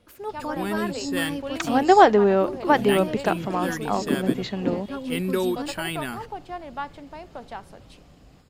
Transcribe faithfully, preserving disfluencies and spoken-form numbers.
twenty-cent. I wonder what they will what they will pick up from our, our conversation though. Indochina.